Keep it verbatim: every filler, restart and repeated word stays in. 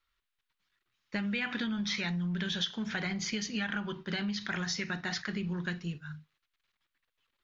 També ha pronunciat nombroses conferències i ha rebut premis per la seva tasca divulgativa.